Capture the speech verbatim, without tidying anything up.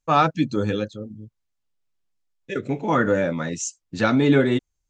Rápido, relativamente. Eu concordo, é, mas já melhorei